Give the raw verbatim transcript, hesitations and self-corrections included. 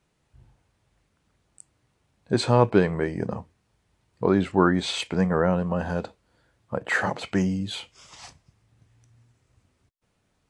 It's hard being me, you know. All these worries spinning around in my head, like trapped bees.